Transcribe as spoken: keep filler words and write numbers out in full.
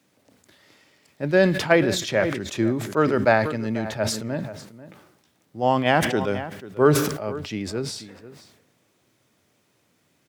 And then Titus chapter two, further back in the New Testament, long after the birth of Jesus,